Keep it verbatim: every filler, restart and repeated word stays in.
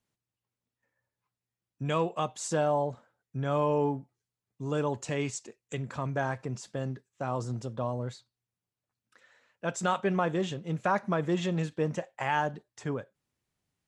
No upsell, no little taste and come back and spend thousands of dollars. That's not been my vision. In fact, my vision has been to add to it.